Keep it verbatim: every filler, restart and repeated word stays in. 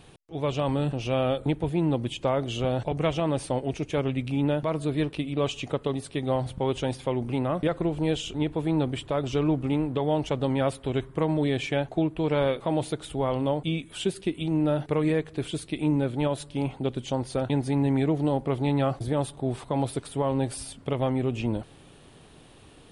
Uważamy, że nie powinno być tak, że obrażane są uczucia religijne bardzo wielkiej ilości katolickiego społeczeństwa Lublina, jak również nie powinno być tak, że Lublin dołącza do miast, w których promuje się kulturę homoseksualną i wszystkie inne projekty, wszystkie inne wnioski dotyczące między innymi równouprawnienia związków homoseksualnych z prawami rodziny.